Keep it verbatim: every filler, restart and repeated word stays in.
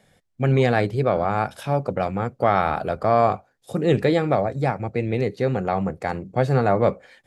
มันมีอะไรที่แบบว่าเข้ากับเรามากกว่าแล้วก็คนอื่นก็ยังแบบว่าอยากมาเป็นเมเนเจอร์เหมือนเราเหมือนกันเพราะฉะนั้นแล้วแบบ